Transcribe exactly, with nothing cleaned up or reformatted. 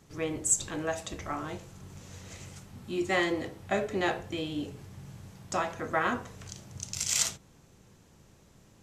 rinsed and left to dry. You then open up the diaper wrap